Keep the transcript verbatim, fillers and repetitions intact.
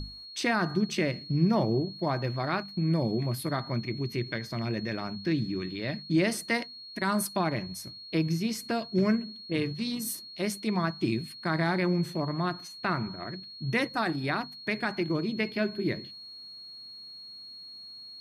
Ce aduce nou, cu adevărat nou, măsura contribuției personale de la întâi iulie, este transparență. Există un eviz estimativ care are un format standard detaliat pe categorii de cheltuieli.